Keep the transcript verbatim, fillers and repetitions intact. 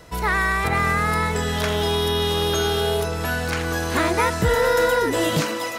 사랑이 하나뿐인